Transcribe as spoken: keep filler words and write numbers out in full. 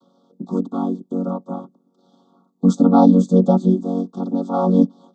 Goodbye Europa. Os trabalhos de Davide Carnevale